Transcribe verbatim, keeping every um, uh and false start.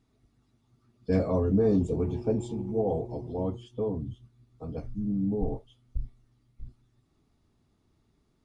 There are remains of a defensive wall of large stones and a hewn moat.